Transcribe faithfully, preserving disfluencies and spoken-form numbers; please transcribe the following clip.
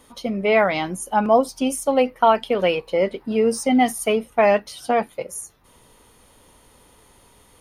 invariants are most easily calculated using a Seifert surface.